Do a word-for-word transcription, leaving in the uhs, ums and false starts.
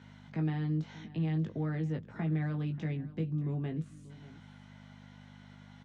recommend, and or is it primarily during big moments